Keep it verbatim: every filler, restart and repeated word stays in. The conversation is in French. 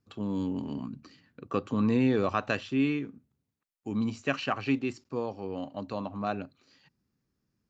on, quand on est euh, rattaché au ministère chargé des sports euh, en, en temps normal.